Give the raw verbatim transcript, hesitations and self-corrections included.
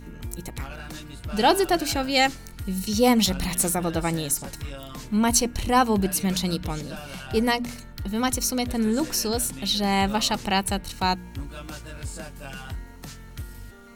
itp. Drodzy tatusiowie, wiem, że praca zawodowa nie jest łatwa. Macie prawo być zmęczeni po niej. Jednak wy macie w sumie ten luksus, że wasza praca trwa